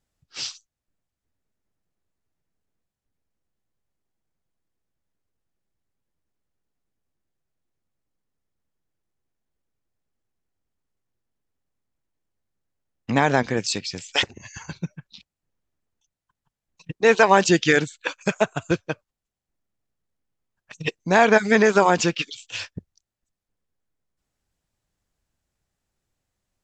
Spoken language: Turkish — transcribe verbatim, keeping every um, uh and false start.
Nereden kredi çekeceğiz? Ne zaman çekiyoruz? Nereden ve ne zaman çekiyoruz?